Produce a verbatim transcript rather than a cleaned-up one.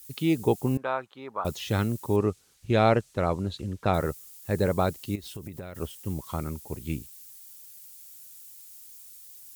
کہ گوکنڈا کہِ بادشاہن کوٚر ہھیار تر٘اونس اِنکار، حیدرآباد کہِ صوبیدار رستم خانن کوٚر یی۔